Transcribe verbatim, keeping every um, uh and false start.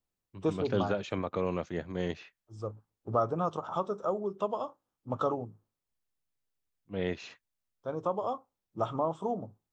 ما وتفرد معاه. تلزقش المكرونة فيها، ماشي. بالظبط. وبعدين هتروح حاطط اول طبقه مكرونه، ماشي. تاني طبقه لحمه مفرومه،